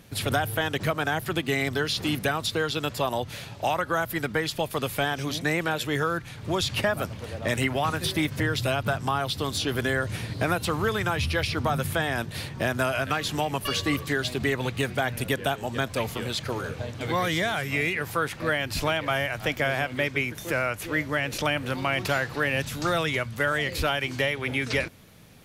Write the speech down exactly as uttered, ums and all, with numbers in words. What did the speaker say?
It's for that fan to come in after the game. There's Steve downstairs in the tunnel, autographing the baseball for the fan, whose name, as we heard, was Kevin. And he wanted Steve Pearce to have that milestone souvenir. And that's a really nice gesture by the fan, and a, a nice moment for Steve Pearce to be able to give back, to get that memento from his career. Well, yeah, you hit your first Grand Slam. I, I think I have maybe uh, three Grand Slams in my entire career. And it's really a very exciting day when you get